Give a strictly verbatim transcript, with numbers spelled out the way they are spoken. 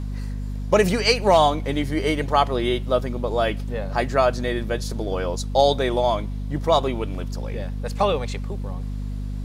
But if you ate wrong, and if you ate improperly, you ate nothing but like yeah. hydrogenated vegetable oils all day long, you probably wouldn't live till eight. Yeah, that's probably what makes you poop wrong.